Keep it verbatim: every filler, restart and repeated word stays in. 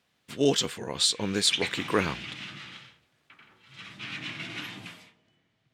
water for us on this rocky ground.